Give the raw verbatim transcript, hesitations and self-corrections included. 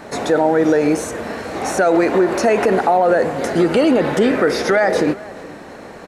Gentle release. So we, we've taken all of that. You're getting a deeper stretch. And